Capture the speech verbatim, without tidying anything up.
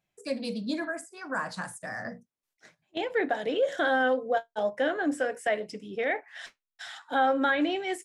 It's going to be the University of Rochester. Hey, everybody. Uh, welcome. I'm so excited to be here. Uh, my name is